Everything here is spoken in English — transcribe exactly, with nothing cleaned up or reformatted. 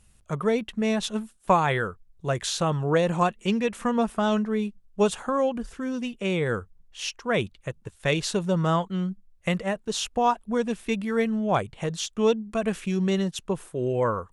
A great mass of fire, like some red-hot ingot from a foundry, was hurled through the air, straight at the face of the mountain and at the spot where the figure in white had stood but a few minutes before.